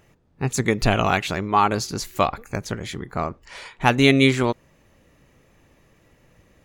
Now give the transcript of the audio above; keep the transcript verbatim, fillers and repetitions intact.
That's a good title, actually. Modest as fuck. That's what it should be called. Had the unusual...